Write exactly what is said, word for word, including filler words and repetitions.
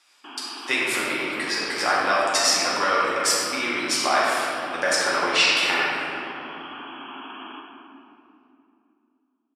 thing for me, because I love to see her grow and experience life in the best kind of way she can.